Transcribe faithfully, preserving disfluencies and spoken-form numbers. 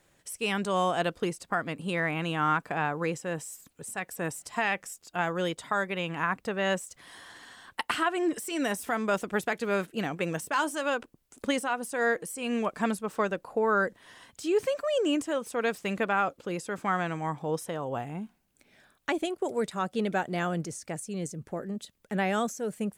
scandal at a police department here, Antioch, uh, racist, sexist text, uh, really targeting activists. Having seen this from both the perspective of, you know, being the spouse of a police officer, seeing what comes before the court, do you think we need to sort of think about police reform in a more wholesale way? I think what we're talking about now and discussing is important. And I also think